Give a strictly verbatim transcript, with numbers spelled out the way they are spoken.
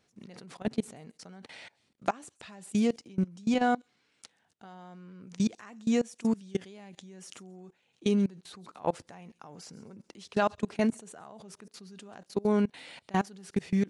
nett und freundlich sein, sondern was passiert in dir, ähm, wie agierst du, wie reagierst du in Bezug auf dein Außen. Und ich glaube, du kennst das auch. Es gibt so Situationen, da hast du das Gefühl,